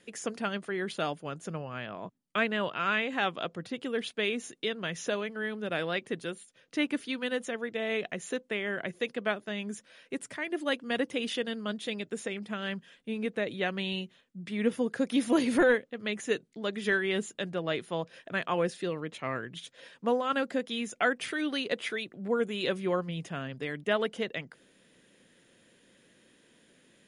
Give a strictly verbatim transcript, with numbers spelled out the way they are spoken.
Take some time for yourself once in a while. I know I have a particular space in my sewing room that I like to just take a few minutes every day. I sit there, I think about things. It's kind of like meditation and munching at the same time. You can get that yummy, beautiful cookie flavor. It makes it luxurious and delightful, and I always feel recharged. Milano cookies are truly a treat worthy of your me time. They are delicate and